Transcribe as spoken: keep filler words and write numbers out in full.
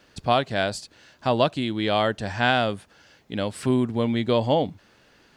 this podcast, how lucky we are to have, you know, food when we go home.